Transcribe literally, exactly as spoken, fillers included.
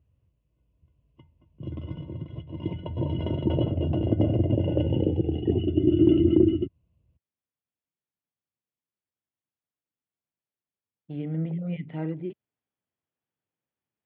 yirmi milyon yeterli değil.